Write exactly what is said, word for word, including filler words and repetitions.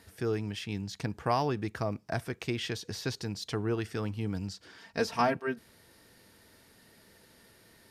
feeling machines can probably become efficacious assistants to really feeling humans as hybrid